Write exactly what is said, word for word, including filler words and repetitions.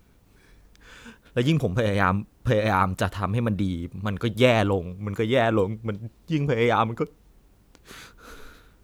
แล้วยิ่งผมพยายามพยายามจะทำให้มันดีมันก็แย่ลงมันก็แย่ลงมันยิ่งพยายามมันก็